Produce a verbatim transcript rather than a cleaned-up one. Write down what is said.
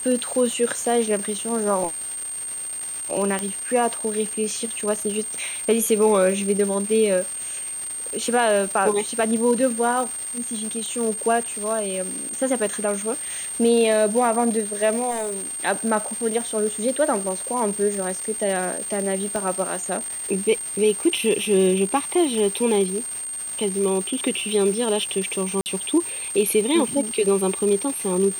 peu trop sur ça, j'ai l'impression, genre, on n'arrive plus à trop réfléchir, tu vois, c'est juste, vas-y, c'est bon, euh, je vais demander, euh, je sais pas, euh, pas, ouais. je sais pas, niveau devoir, si j'ai une question ou quoi, tu vois, et euh, ça, ça peut être très dangereux. Mais euh, bon, avant de vraiment euh, m'approfondir sur le sujet, toi, t'en penses quoi un peu, genre, est-ce que t'as, t'as un avis par rapport à ça? Mais, mais écoute, je, je, je partage ton avis. Quasiment tout ce que tu viens de dire, là, je te, je te rejoins surtout. Et c'est vrai, en fait, que dans un premier temps, c'est un outil